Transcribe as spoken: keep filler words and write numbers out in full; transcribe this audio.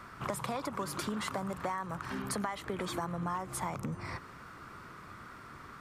Das Kältebus-Team spendet Wärme, zum Beispiel durch warme Mahlzeiten.